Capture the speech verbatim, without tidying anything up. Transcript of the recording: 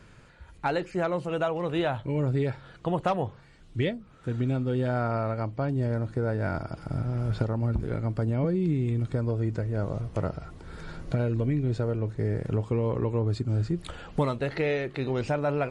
Alexis Alonso, ¿qué tal? Buenos días. Muy buenos días. ¿Cómo estamos? Bien, terminando ya la campaña, que nos queda ya, cerramos la campaña hoy y nos quedan dos días ya para, para el domingo y saber lo que, lo que, lo, lo que los vecinos deciden. Bueno, antes que, que comenzar, dar la